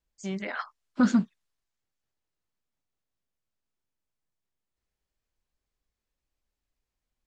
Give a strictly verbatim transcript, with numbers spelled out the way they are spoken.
机这样。